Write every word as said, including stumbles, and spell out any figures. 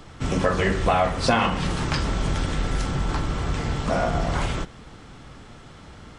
Incredibly loud sound. Uh,